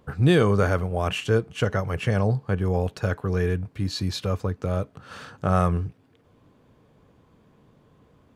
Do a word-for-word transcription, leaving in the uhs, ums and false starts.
new that haven't watched it, check out my channel. I do all tech related P C stuff like that. Um,